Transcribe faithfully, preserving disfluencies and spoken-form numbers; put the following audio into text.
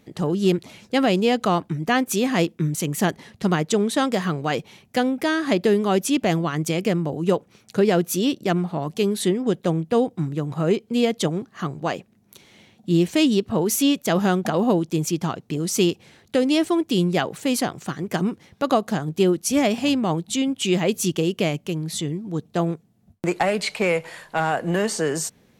討厭，因為呢一個唔單止係唔誠實同埋中傷嘅行為，更加係對艾滋病患者嘅侮辱。佢又指任何競選活動都唔容許呢一種行為。而菲爾普斯就向九號電視台表示，對呢一封電郵非常反感，不過強調只係希望專注喺自己嘅競選活動。The aged care, uh, nurses